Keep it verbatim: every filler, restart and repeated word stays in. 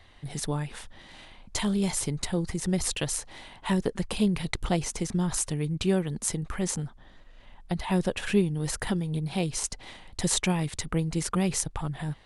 his wife, Taliesin told his mistress how that the king had placed his master in durance in prison, and how that Hrun was coming in haste to strive to bring disgrace upon her.